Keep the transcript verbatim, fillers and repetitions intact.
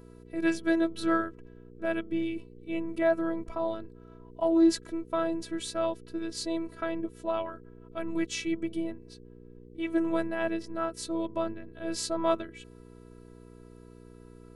It has been observed that a bee, in gathering pollen, always confines herself to the same kind of flower on which she begins, even when that is not so abundant as some others.